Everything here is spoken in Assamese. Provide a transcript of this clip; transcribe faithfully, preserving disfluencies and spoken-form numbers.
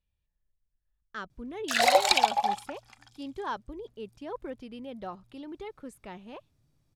আপোনাৰ ইমান বয়স হৈছে কিন্তু আপুনি এতিয়াও প্ৰতিদিনে দহ কিলোমিটাৰ খোজ কাঢ়ে?